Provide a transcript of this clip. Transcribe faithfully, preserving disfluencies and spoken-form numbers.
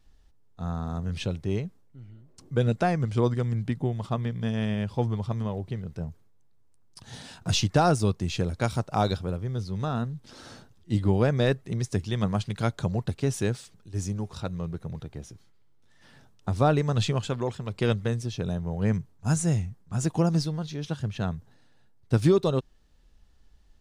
הממשלתי. בינתיים ממשלות גם הנפיקו מחמים, חוב במחמים ארוכים יותר. השיטה הזאת של לקחת אג"ח ולהביא מזומן, היא גורמת, אם מסתכלים על מה שנקרא כמות הכסף, לזינוק חד מאוד בכמות הכסף. אבל אם אנשים עכשיו לא הולכים לקרן פנסיה שלהם ואומרים, מה זה? מה זה כל המזומן שיש לכם שם? תביאו אותו,